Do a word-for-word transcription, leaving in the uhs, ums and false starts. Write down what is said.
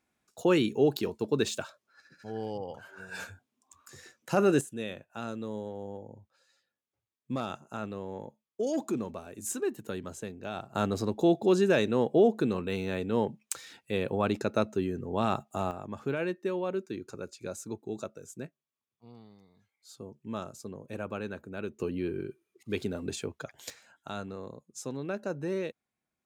恋大きい男でした。おただですね、あのー、まああのー、多くの場合、全てとは言いませんが、あのその高校時代の多くの恋愛の、えー、終わり方というのは、あ、まあ、振られて終わるという形がすごく多かったですね。うん、そうまあその選ばれなくなるというべきなんでしょうか。あのその中で